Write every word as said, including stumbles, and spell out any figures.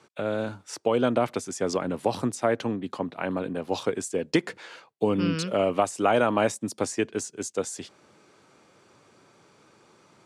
äh, spoilern darf. Das ist ja so eine Wochenzeitung, die kommt einmal in der Woche, ist sehr dick. Und mhm. äh, was leider meistens passiert ist, ist, dass sich